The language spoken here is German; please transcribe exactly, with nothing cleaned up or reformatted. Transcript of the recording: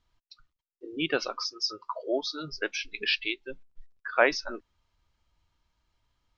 In Niedersachsen sind große, selbständige Städte Kreisangestellte